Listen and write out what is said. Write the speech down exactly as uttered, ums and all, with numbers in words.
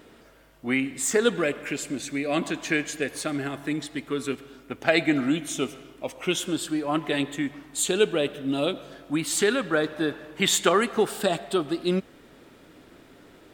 We celebrate Christmas. We aren't a church that somehow thinks because of the pagan roots of, of Christmas we aren't going to celebrate it. No, we celebrate the historical fact of the in